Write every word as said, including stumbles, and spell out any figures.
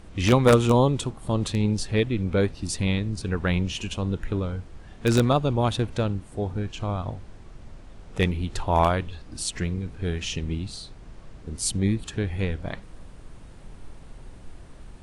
Jean Valjean took Fantine's head in both his hands and arranged it on the pillow, as a mother might have done for her child. Then he tied the string of her chemise and smoothed her hair back.